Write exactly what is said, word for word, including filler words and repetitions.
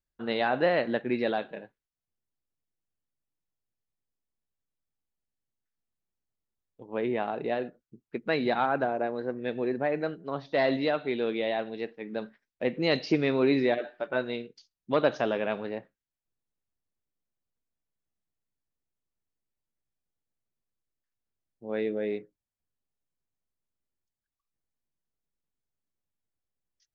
ने याद है लकड़ी जलाकर। वही यार यार, कितना याद आ रहा है मुझे मेमोरीज भाई, एकदम नॉस्टैल्जिया फील हो गया यार मुझे तो एकदम। इतनी अच्छी मेमोरीज यार, पता नहीं, बहुत अच्छा लग रहा है मुझे। वही वही।